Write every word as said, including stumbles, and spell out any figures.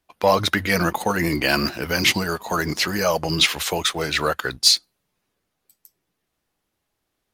Boggs began recording again, eventually recording three albums for Folkways Records.